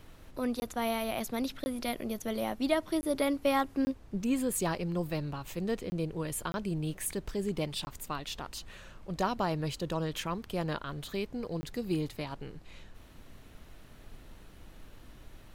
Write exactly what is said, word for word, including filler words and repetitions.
Und jetzt war er ja erstmal nicht Präsident und jetzt will er ja wieder Präsident werden. Dieses Jahr im November findet in den U S A die nächste Präsidentschaftswahl statt. Und dabei möchte Donald Trump gerne antreten und gewählt werden.